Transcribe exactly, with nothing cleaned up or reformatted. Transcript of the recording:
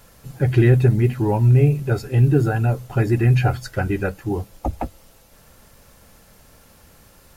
Erklärte Mitt Romney das Ende seiner Präsidentschaftskandidatur.